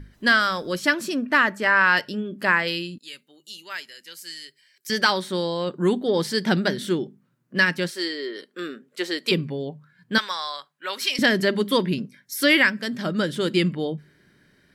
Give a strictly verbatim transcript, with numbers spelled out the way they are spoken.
那我相信大家应该也不意外的就是知道说，如果是藤本树，那就是嗯就是电波。那么龙信生的这部作品虽然跟藤本树的电波